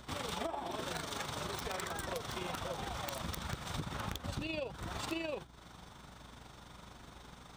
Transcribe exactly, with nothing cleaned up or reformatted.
Steal! Steal!